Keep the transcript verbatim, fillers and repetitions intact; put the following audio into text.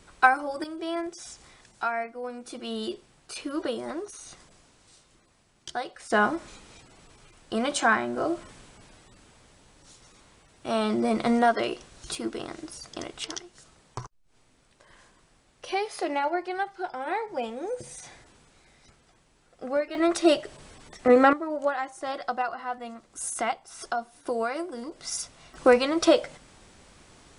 Our holding bands are going to be two bands, like so, in a triangle, and then another two bands in a triangle. Okay, so now we're going to put on our wings. We're going to take, remember what I said about having sets of four loops? We're going to take